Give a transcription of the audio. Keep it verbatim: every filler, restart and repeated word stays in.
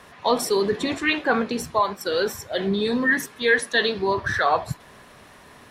Also, the tutoring committee sponsors a numerous peer study workshops.